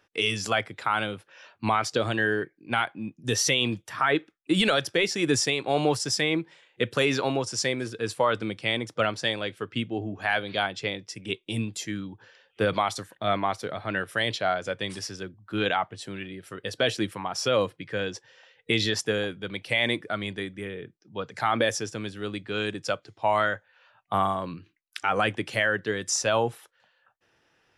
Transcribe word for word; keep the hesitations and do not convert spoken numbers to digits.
is like a kind of Monster Hunter, not the same type. You know, it's basically the same, almost the same. It plays almost the same as, as far as the mechanics, but I'm saying like for people who haven't gotten a chance to get into the Monster uh, Monster Hunter franchise, I think this is a good opportunity for, especially for myself, because it's just the the mechanic. I mean, the the what the combat system is really good. It's up to par. Um, I like the character itself.